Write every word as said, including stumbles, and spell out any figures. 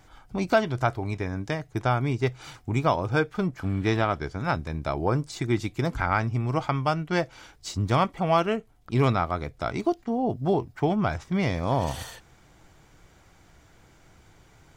뭐 이까지도 다 동의되는데 그 다음에 이제 우리가 어설픈 중재자가 돼서는 안 된다. 원칙을 지키는 강한 힘으로 한반도의 진정한 평화를 이뤄나가겠다. 이것도 뭐 좋은 말씀이에요.